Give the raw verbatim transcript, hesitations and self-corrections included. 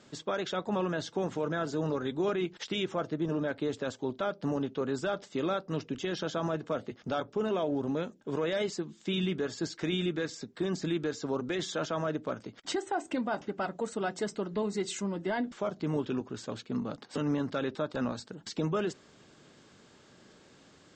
Mi se pare că și acum lumea se conformează unor rigori, știe foarte bine lumea că este ascultat, monitorizat, filat, nu știu ce și așa mai departe. Dar până la urmă vroiai să fii liber, să scrii liber, să cânți liber, să vorbești și așa mai departe. Ce s-a schimbat pe parcursul acestor douăzeci și unu de ani? Foarte multe lucruri s-au schimbat în mentalitatea noastră. Schimbările